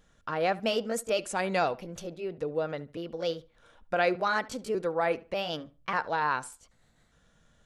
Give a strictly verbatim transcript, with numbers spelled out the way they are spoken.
I have made mistakes, I know, continued the woman feebly, but I want to do the right thing at last.